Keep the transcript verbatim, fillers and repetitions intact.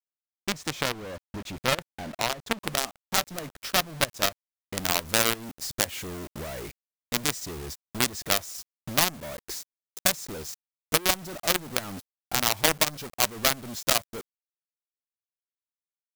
It's the show where Richie Firth and I talk about how to make travel better in our very special way. In this series, we discuss mountain bikes, Teslas, the London Overground, and a whole bunch of other random stuff that